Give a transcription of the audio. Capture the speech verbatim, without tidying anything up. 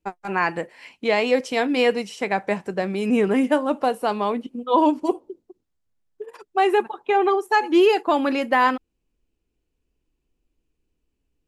nada. E aí eu tinha medo de chegar perto da menina e ela passar mal de novo. Mas é porque eu não sabia como lidar.